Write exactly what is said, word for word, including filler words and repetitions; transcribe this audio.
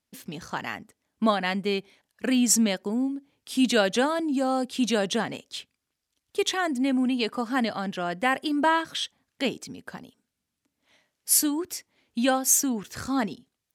می‌خوانند، مانند ریزمقوم، کیجاجان یا کیجاجانک که چند نمونه کهن آن را در این بخش قید می‌کنیم. سوت یا سورتخانی